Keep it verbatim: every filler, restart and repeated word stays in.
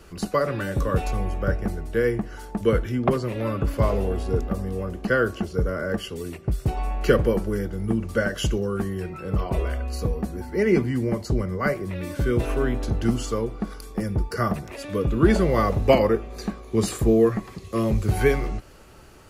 Spider-Man cartoons back in the day, but he wasn't one of the followers that, I mean, one of the characters that I actually kept up with and knew the backstory and, and all that. So if any of you want to enlighten me, feel free to do so in the comments. But the reason why I bought it was for um, the Venom.